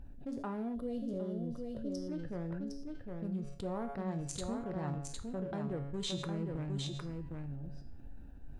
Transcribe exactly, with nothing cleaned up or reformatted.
His iron gray hair is flickering, and his dark eyes twinkle out from under bushy gray brows.